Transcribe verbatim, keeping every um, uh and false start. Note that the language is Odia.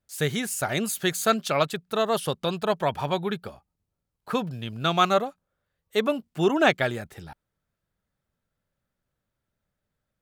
ସେହି ସାଇନ୍ସ ଫିକ୍ସନ୍ ଚଳଚ୍ଚିତ୍ରର ସ୍ୱତନ୍ତ୍ର ପ୍ରଭାବଗୁଡ଼ିକ ଖୁବ୍ ନିମ୍ନମାନର ଏବଂ ପୁରୁଣାକାଳିଆ ଥିଲା।